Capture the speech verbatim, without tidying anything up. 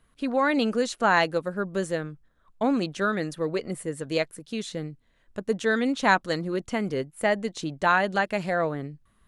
He wore an English flag over her bosom. Only Germans were witnesses of the execution, but the German chaplain who attended said that she died like a heroine.